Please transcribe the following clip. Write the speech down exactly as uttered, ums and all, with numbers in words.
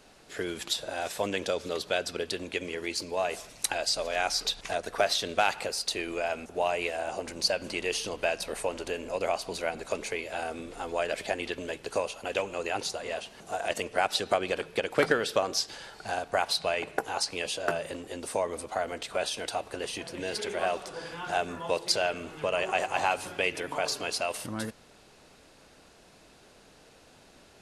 approved uh, funding to open those beds, but it didn't give me a reason why. Uh, so I asked uh, the question back as to um, why uh, one hundred seventy additional beds were funded in other hospitals around the country um, and why Doctor Kenny didn't make the cut. And I don't know the answer to that yet. I, I think perhaps you'll probably get a, get a quicker response, uh, perhaps by asking it uh, in, in the form of a parliamentary question or topical issue to the Minister for Health. Um, but um, but I, I have made the request myself.